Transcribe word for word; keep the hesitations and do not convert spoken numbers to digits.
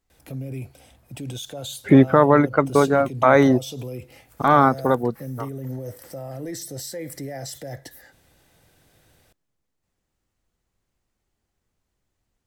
committee to discuss FIFA world cup दो हज़ार बाईस हाँ थोड़ा बहुत in dealing with uh, at least the safety aspect